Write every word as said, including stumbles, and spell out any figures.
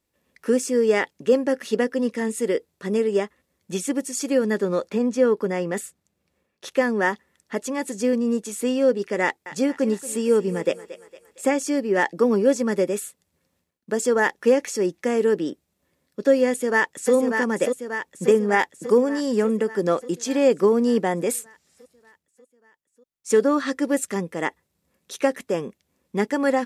空襲や原爆被爆に関するパネルや実物資料などの展示を行います。期間ははちがつじゅうににち水曜日からじゅうくにち水曜日まで、最終日はごごよじまでです。場所は区役所いっかいロビー。お問い合わせは総務課まで。電話 ごーにーよんろくのいちぜろごに 番です。書道博物館から企画展中村